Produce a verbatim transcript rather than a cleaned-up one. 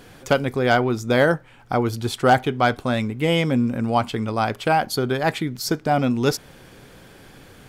Technically, I was there. I was distracted by playing the game and, and watching the live chat. So to actually sit down and listen